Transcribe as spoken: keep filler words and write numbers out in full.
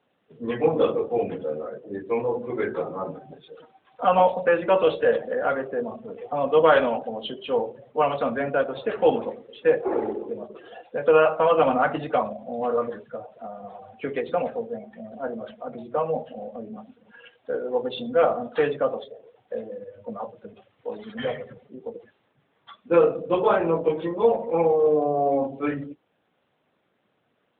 日本だと公務じゃない、その区別は何なんでしょうか。あの政治家として挙げています。あのドバイの出張はもちろん全体として公務として言っています。ただ、さまざまな空き時間もあるわけですから、休憩時間も当然あります。空き時間もあります。僕自身が政治家として、えー、このアップするというふうにやったということです。じゃあ、ドバイの時のツイ